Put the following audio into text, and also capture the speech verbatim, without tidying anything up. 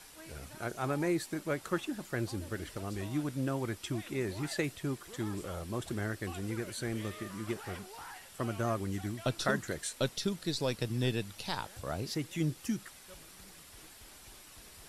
Yeah. I, I'm amazed that, well, of course, you have friends in British Columbia. You wouldn't know what a toque is. You say toque to uh, most Americans, and you get the same look that you get from, from a dog when you do a card toque, tricks. A toque is like a knitted cap, right? C'est une toque.